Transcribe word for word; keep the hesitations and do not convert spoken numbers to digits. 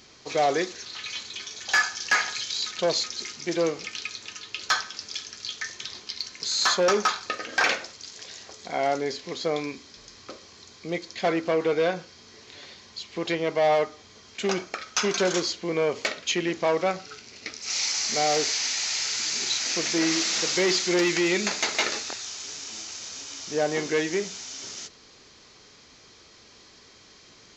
garlic, tossed bit of salt, and let's put some mixed curry powder there. It's putting about two two tablespoons of chili powder. Now let's put the the base gravy in, the onion gravy.